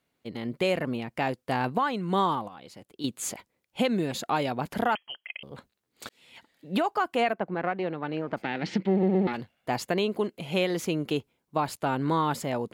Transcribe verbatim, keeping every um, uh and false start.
termiä käyttää vain maalaiset itse. He myös ajavat ratalla. Joka kerta, kun me Radio Novan iltapäivässä puhutaan tästä niin kuin Helsinki vastaan maaseutu,